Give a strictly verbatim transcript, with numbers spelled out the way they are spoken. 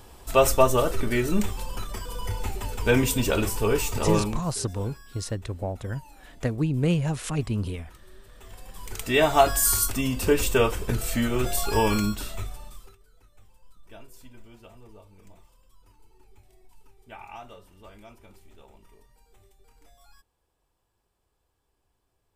was Wasser hat gewesen. Wenn mich nicht alles täuscht. It is possible, he said to Walter, that we may have fighting here. Der hat die Töchter entführt und ganz viele böse andere Sachen gemacht. Ja, das ist ein ganz, ganz fieser Hund.